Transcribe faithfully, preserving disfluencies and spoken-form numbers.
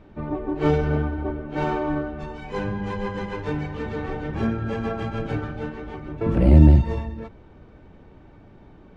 Vreme